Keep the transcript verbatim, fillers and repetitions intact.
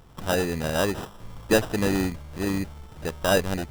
I don't know, I was guesstimated that five hundred